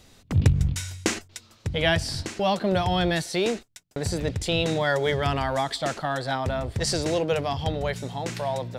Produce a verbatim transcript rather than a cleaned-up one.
Hey guys, welcome to O M S C. This is the team where we run our Rockstar cars out of. This is a little bit of a home away from home for all of the